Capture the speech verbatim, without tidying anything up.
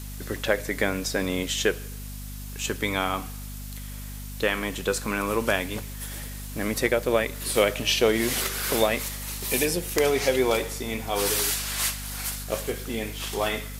to protect against any ship shipping uh, damage. It does come in a little baggie. Let me take out the light so I can show you the light. It is a fairly heavy light, seeing how it is a fifty inch light.